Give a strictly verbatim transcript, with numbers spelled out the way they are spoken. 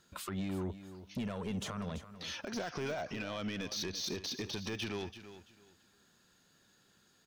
for you, you know, internally. Exactly that. You know, I mean, it's it's it's it's a digital